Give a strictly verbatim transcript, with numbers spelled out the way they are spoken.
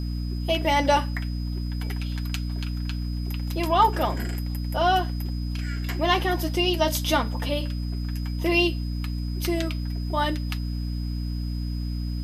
Hey, Panda. You're welcome. Uh, when I count to three, let's jump, okay? Three, two, one.